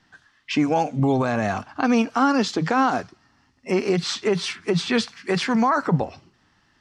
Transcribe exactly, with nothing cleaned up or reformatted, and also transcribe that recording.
She won't rule that out. I mean, honest to God, it's, it's, it's just, it's remarkable.